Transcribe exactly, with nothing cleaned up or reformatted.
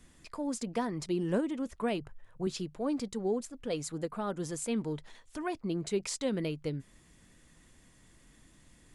He caused a gun to be loaded with grape, which he pointed towards the place where the crowd was assembled, threatening to exterminate them.